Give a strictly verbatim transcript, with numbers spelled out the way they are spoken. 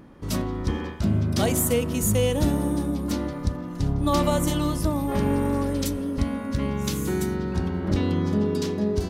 Mas sei que serão novas ilusões.